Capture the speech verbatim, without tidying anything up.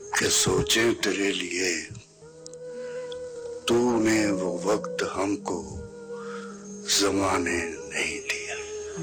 कि सोचे तेरे लिए तूने वो वक्त हमको ज़माने नहीं दिया।